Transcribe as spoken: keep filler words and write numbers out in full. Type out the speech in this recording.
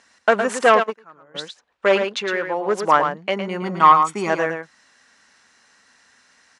Of the stealthy comers, Frank Cheeryble was one, and Newman Knox the other.